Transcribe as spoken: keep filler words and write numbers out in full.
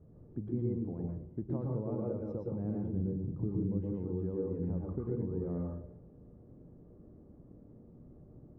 Beginning point. We've talked a lot about self-management, including emotional agility, and how critical they are